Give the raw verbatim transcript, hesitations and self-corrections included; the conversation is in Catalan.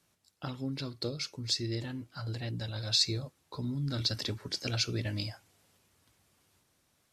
Alguns autors consideren el dret d'al·legació com un dels atributs de la sobirania.